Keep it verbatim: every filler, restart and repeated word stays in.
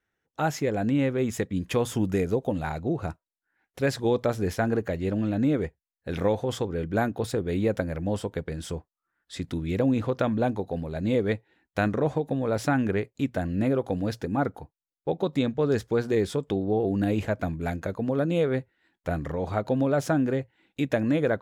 hacia la nieve y se pinchó su dedo con la aguja. Tres gotas de sangre cayeron en la nieve. El rojo sobre el blanco se veía tan hermoso que pensó: si tuviera un hijo tan blanco como la nieve, tan rojo como la sangre y tan negro como este marco. Poco tiempo después de eso tuvo una hija tan blanca como la nieve, tan roja como la sangre y tan negra